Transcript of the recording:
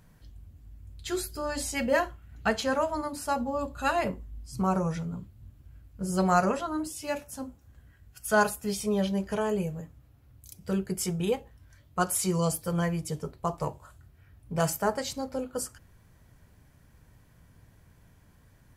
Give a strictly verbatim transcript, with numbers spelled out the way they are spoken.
Чувствую себя очарованным собою Каем с мороженым, с замороженным сердцем в царстве снежной королевы. Только тебе под силу остановить этот поток. Достаточно только сказать.